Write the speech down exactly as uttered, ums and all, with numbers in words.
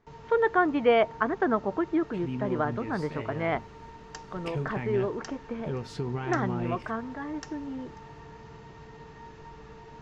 そんな感じで、あなたの心地よくゆったりはどうなんでしょうかね。この風を受けて、何にも考えずに。